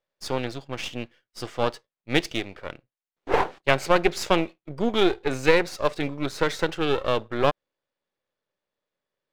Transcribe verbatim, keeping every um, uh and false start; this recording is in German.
den Suchmaschinen sofort mitgeben können. Ja, und zwar gibt es von Google selbst auf dem Google Search Central äh, Blog